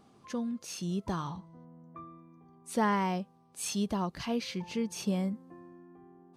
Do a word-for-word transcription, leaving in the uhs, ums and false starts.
中祈祷。在祈祷开始之前，